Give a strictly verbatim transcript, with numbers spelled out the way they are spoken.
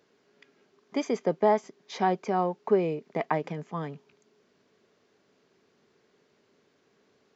this is the best Chai Tow Kuay that I can find